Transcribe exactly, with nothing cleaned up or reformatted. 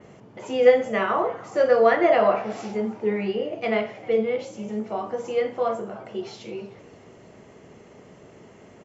seasons now. So the one that I watched was season three, and I finished season four because season four is about pastry.